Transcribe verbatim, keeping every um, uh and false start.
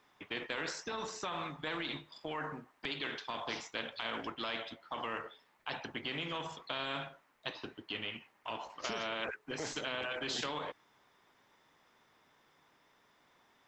that there are still some very important, bigger topics that I would like to cover at the beginning of uh, at the beginning of uh, this uh, this show.